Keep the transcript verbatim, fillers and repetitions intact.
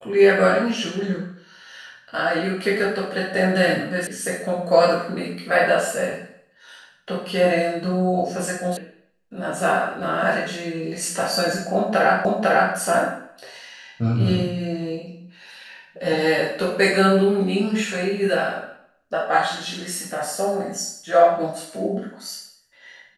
concluir agora em julho. Aí o que, que eu estou pretendendo? Ver se você concorda comigo que vai dar certo. Estou querendo fazer nas, na área de licitações e contrato, contrato sabe? Uhum. E estou é, pegando um nicho aí da, da parte de licitações de órgãos públicos